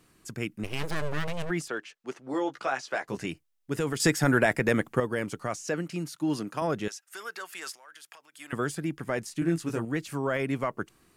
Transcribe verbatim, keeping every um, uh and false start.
Participate in hands-on learning and research with world-class faculty. With over six hundred academic programs across seventeen schools and colleges, Philadelphia's largest public university provides students with a rich variety of opportunities.